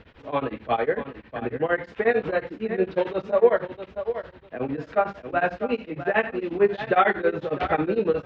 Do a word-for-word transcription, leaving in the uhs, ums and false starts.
on a fire, and the Gemara expands that to even Toldos Haor. And we discussed last week exactly which dargas of Kamimus